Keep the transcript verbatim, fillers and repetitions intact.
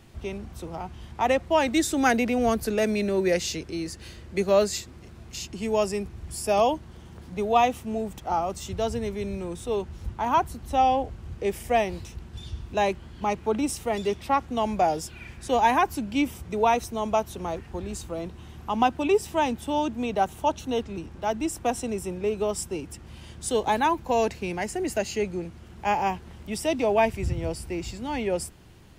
to her. At a point, this woman didn't want to let me know where she is because she, she, he was in cell. The wife moved out. She doesn't even know. So I had to tell a friend, like my police friend, they track numbers. So I had to give the wife's number to my police friend. And my police friend told me that fortunately that this person is in Lagos State. So I now called him. I said, Mister Shegun, uh-uh, you said your wife is in your state. She's not in your state.